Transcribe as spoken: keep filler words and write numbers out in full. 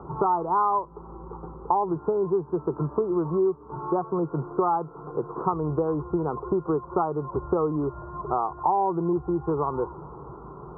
side out, all the changes, just a complete review. Definitely subscribe. It's coming very soon. I'm super excited to show you uh, all the new features on this